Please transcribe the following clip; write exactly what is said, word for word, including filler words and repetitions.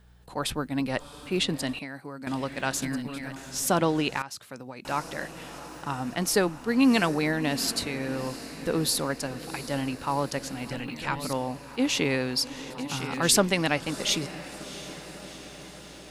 Of course, we're going to get patients in here who are going to look at us and then subtly ask for the white doctor. Um, and so bringing an awareness to those sorts of identity politics and identity capital issues uh, are something that I think that she's